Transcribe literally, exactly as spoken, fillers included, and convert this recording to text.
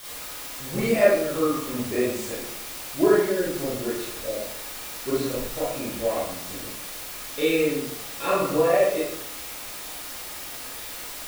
We haven't heard from Vincent. We're hearing from Rich Paul, which is a fucking problem to me. And I'm glad it,